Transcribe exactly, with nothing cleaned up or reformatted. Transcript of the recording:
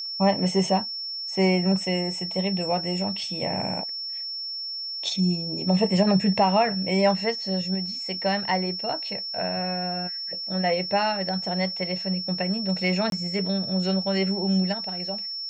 Ouais, mais c'est ça. C'est donc c'est c'est terrible de voir des gens qui, heu, qui bah, en fait, les gens n'ont plus de parole et en fait, heu, je me dis: «C'est quand même à l'époque, heu, on n'avait pas d'internet, téléphone et compagnie», donc les gens, ils se disaient: «Bon, on se donne rendez-vous au moulin», par exemple.